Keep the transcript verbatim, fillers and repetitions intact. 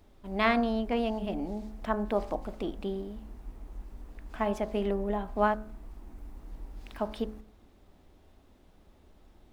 หน้านี้ก็ยังเห็นทำตัวปกติดีใครจะไปรู้ล่ะว่าเขาคิด